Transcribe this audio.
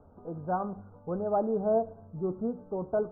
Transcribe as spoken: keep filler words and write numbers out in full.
exam होने वाली है, जो कि टोटल